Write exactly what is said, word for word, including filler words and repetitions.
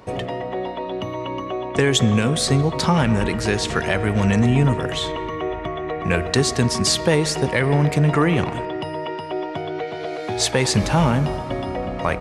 There's no single time that exists for everyone in the universe. No distance in space that everyone can agree on. Space and time, like